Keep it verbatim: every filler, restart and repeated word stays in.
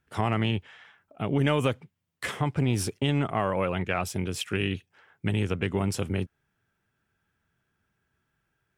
economy. Uh, we know the companies in our oil and gas industry, many of the big ones have made